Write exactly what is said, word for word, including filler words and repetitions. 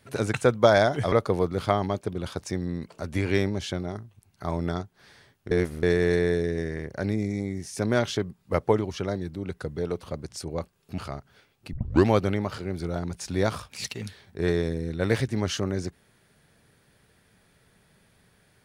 אז זה קצת בעיה, אבל הכבוד לך, עמדת בלחצים אדירים השנה, העונה, ואני שמח שבהפועל ירושלים ידעו לקבל אותך בצורה כמך, כי במועדונים אחרים זה לא היה מצליח. ללכת עם השונה זה